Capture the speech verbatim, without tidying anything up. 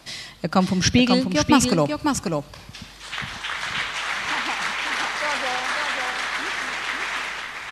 Er kommt vom Spiegel, er kommt vom Georg Spiegel. Georg Maskelow.